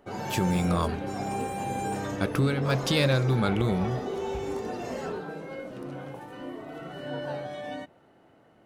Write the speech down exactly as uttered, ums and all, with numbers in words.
cung i ngom. Ature ma tyene alum alum